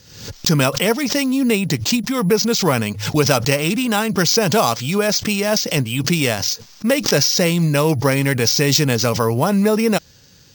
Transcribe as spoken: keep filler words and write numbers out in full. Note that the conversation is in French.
To mail everything you need to keep your business running with up to eighty-nine percent off U S P S and U P S. Make the same no-brainer decision as over one million